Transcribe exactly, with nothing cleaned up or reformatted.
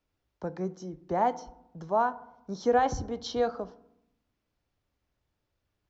погоди пять два нихера себе чехов